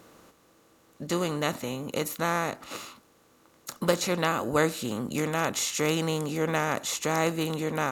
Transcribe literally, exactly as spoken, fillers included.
doing nothing. It's not, but you're not working. You're not straining. You're not striving. You're not